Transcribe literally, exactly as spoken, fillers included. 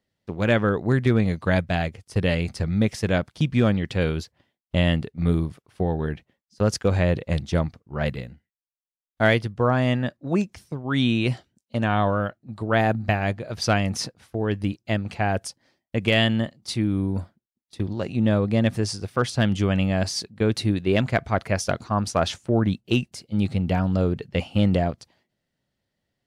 So whatever, we're doing a grab bag today to mix it up, keep you on your toes, and move forward. So let's go ahead and jump right in. All right, Brian, week three in our grab bag of science for the MCAT. Again, to to let you know, again, if this is the first time joining us, go to the m cat podcast dot com slash forty-eight, and you can download the handout.